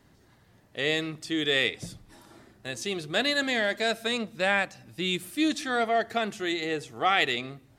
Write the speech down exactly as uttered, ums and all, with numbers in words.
in two days. And it seems many in America think that the future of our country is riding